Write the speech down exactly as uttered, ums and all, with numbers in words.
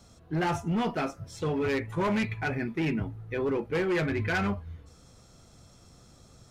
Las notas sobre cómic argentino, europeo y americano